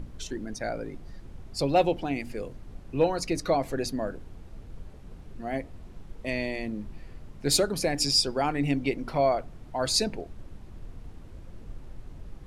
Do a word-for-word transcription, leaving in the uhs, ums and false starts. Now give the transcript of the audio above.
street mentality. So level playing field. Lawrence gets caught for this murder, right? And the circumstances surrounding him getting caught are simple.